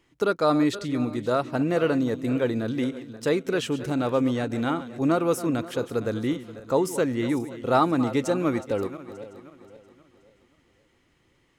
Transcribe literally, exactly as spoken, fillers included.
ಪುತ್ರಕಾಮೇಷ್ಟಿಯು ಮುಗಿದ ಹನ್ನೆರಡನೆಯ ತಿಂಗಳಿನಲ್ಲಿ ಚೈತ್ರ ಶುದ್ಧ ನವಮಿಯ ದಿನ ಪುನರ್ವಸು ನಕ್ಷತ್ರದಲ್ಲಿ ಕೌಸಲ್ಯೆಯು ರಾಮನಿಗೆ ಜನ್ಮವಿತ್ತಳು.